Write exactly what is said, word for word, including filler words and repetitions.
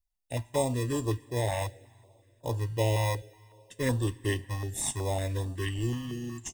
I found a little crack of about twenty papers surrounding the huge